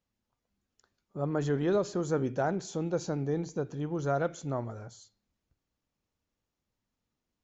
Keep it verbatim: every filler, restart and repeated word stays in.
La majoria dels seus habitants són descendents de tribus àrabs nòmades.